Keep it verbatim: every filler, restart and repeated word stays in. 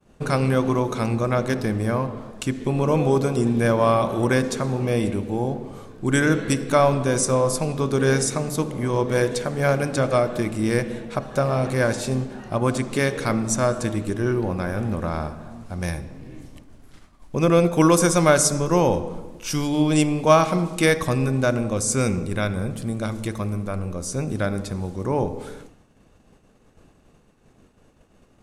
강력으로 강건하게 되며 기쁨으로 모든 인내와 오래 참음에 이르고 우리를 빛 가운데서 성도들의 상속 유업에 참여하는 자가 되기에 합당하게 하신 아버지께 감사드리기를 원하였노라. 아멘. 오늘은 골로새서 말씀으로 주님과 함께 걷는다는 것은 이라는 주님과 함께 걷는다는 것은 이라는 제목으로